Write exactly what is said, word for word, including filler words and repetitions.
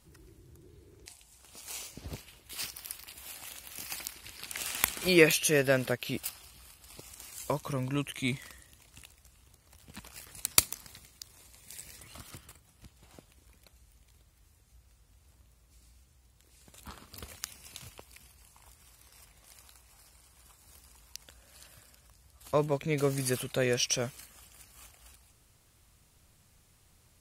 I jeszcze jeden taki okrąglutki. Obok niego widzę tutaj jeszcze